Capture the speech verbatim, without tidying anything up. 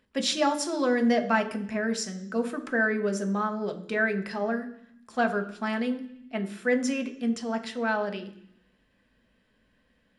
But she also learned that by comparison, Gopher Prairie was a model of daring color, clever planning, and frenzied intellectuality.